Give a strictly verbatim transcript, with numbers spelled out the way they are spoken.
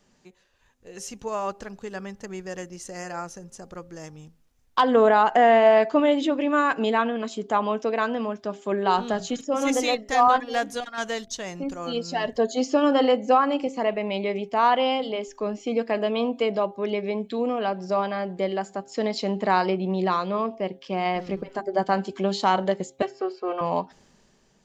Eh, si può tranquillamente vivere di sera senza problemi. Allora, eh, come dicevo prima, Milano è una città molto grande e molto affollata. Mm. Ci sono Sì, sì, delle intendo nella zone. zona del Sì, centro. sì, mm. certo, ci sono delle zone che sarebbe meglio evitare. Le sconsiglio caldamente dopo le ventuno la zona della stazione centrale di Milano perché è Mm. frequentata da tanti clochard che spesso sono